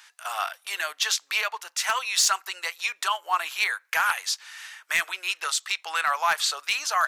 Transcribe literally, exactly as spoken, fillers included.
uh, you know, just be able to tell you something that you don't want to hear. Guys, man, we need those people in our life. So these are